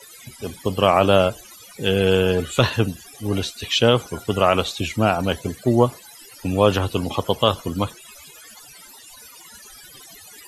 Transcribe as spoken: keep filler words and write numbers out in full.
القدرة على الفهم والاستكشاف، والقدرة على استجماع أماكن القوة ومواجهة المخططات والمكر.